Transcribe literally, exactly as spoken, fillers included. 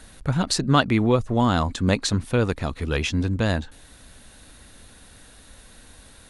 Perhaps it might be worthwhile to make some further calculations in bed.